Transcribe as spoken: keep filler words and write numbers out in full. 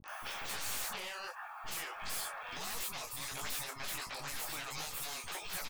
Fair use. Last month, the University of Michigan released clear to multiple and protest